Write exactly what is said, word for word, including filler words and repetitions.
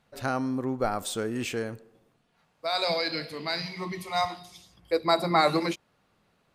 هم رو به افزایشه. بله آقای دکتر، من این رو میتونم خدمت مردم